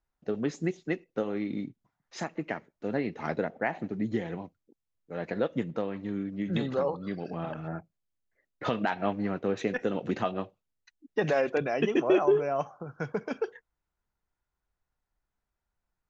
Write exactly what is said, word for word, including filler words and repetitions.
Tôi mới sneak sneak tôi xách cái cặp, tôi thấy điện thoại, tôi đặt Grab tôi đi về, đúng không? Gọi là cả lớp nhìn tôi như như như, thần, như một uh, thần đàn ông, nhưng mà tôi xem tôi là một vị thần không? Trên đời tôi nể nhất mỗi ông thôi không?